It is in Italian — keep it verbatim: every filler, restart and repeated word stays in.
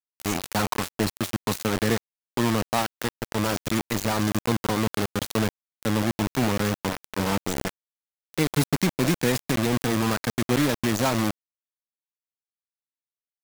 il cancro stesso si possa vedere con una parte o con altri esami di controllo che le persone che hanno avuto un tumore non possono avere. E questo tipo di test rientra in una categoria di esami